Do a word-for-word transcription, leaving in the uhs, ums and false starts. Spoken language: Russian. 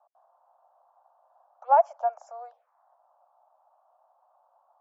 плачь и танцуй.